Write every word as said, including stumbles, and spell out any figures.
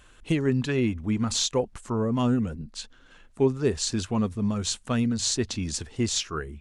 Here indeed we must stop for a moment, for this is one of the most famous cities of history.